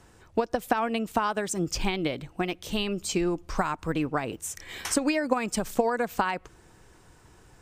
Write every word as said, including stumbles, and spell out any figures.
what the Founding Fathers intended when it came to property rights. So we are going to fortify